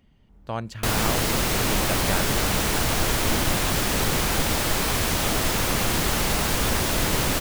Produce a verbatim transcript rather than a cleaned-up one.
ตอนเช้าจัดการ